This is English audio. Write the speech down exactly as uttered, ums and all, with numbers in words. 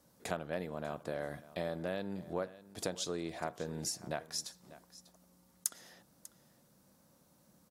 kind of anyone out there, and then what potentially happens next.